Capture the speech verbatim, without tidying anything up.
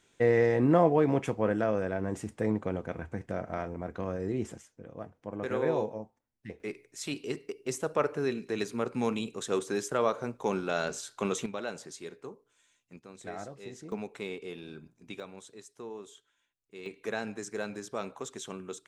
Eh, no voy mucho por el lado del análisis técnico en lo que respecta al mercado de divisas, pero bueno, por lo que veo, Pero oh, sí. eh, sí, e- e- esta parte del, del smart money, o sea, ustedes trabajan con las, con los imbalances, ¿cierto? Entonces Claro, sí, es sí. como que el, digamos, estos eh, grandes, grandes bancos que son los